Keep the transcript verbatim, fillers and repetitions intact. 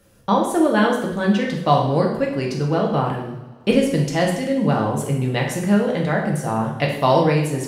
Also allows the plunger to fall more quickly to the well bottom. It has been tested in wells in New Mexico and Arkansas at fall rates as